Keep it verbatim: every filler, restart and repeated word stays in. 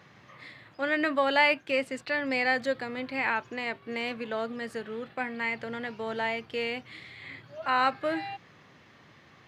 उन्होंने बोला है कि सिस्टर मेरा जो कमेंट है आपने अपने व्लॉग में ज़रूर पढ़ना है। तो उन्होंने बोला है कि आप